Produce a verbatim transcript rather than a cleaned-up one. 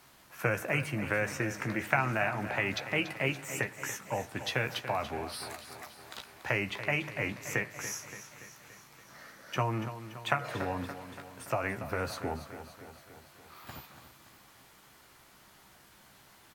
First eighteen verses can be found there on page eight eighty-six of the Church Bibles. Page eight eighty-six. John chapter one, starting at verse one.